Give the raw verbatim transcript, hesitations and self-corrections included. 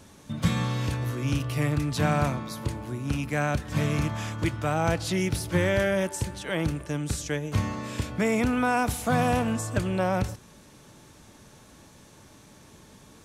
Weekend jobs when we got paid, we'd buy cheap spirits and drink them straight. Me and my friends have not